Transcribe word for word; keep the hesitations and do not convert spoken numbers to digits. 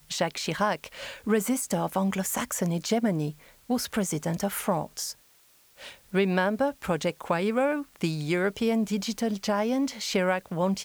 Jacques Chirac, resistor of Anglo-Saxon hegemony, was president of France. Remember Project Quairo, the European digital giant Chirac wanted